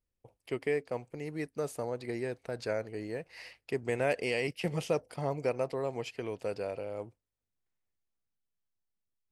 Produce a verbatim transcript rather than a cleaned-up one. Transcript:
क्योंकि कंपनी भी इतना समझ गई है, इतना जान गई है कि बिना एआई के मतलब काम करना थोड़ा मुश्किल होता जा रहा है अब।